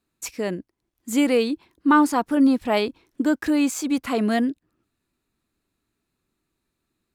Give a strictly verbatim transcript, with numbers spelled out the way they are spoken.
थिखोन, जेरै मावसाफोरनिफ्राय गोख्रै सिबिथाइमोन।